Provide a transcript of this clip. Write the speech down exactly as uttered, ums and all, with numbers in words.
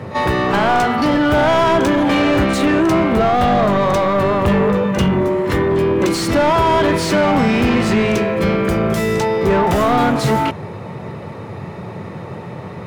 I've been loving you too long. It started so easy. You want to